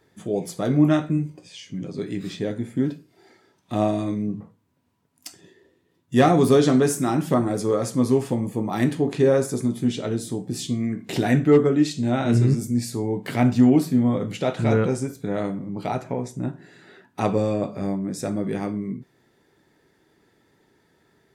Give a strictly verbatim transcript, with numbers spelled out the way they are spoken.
vor zwei Monaten, das ist schon wieder so ewig her gefühlt. Ähm, ja, wo soll ich am besten anfangen? Also erstmal so vom, vom Eindruck her ist das natürlich alles so ein bisschen kleinbürgerlich, ne? Also mhm. es ist nicht so grandios, wie man im Stadtrat ja. da sitzt, oder im Rathaus, ne? Aber ähm, ich sag mal, wir haben